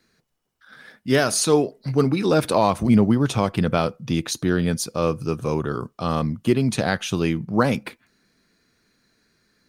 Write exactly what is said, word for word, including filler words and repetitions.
Yeah. So when we left off, you know, we were talking about the experience of the voter, um, getting to actually rank